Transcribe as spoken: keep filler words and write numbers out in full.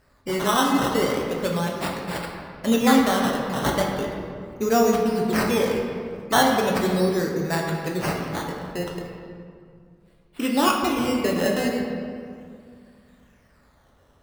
It is I who say the promise, and the life I have accepted, it would always be to destroy, rather than a promoter of magnificence at its business. She did not believe that others